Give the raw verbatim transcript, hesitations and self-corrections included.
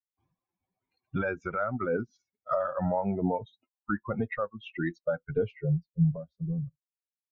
Les Rambles are among the most frequently travelled streets by pedestrians in Barcelona.